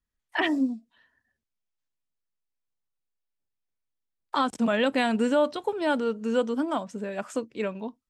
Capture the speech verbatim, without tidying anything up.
아, 정말요? 그냥 늦어, 조금이라도 늦어도 상관없으세요? 약속 이런 거?